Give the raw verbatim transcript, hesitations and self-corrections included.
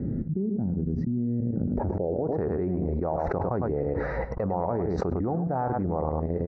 به بررسی تفاوت بین یافته‌های ام آر آی سدیم در بیماران